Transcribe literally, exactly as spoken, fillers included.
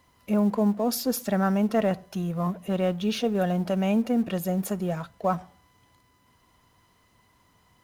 È un composto estremamente reattivo e reagisce violentemente in presenza di acqua.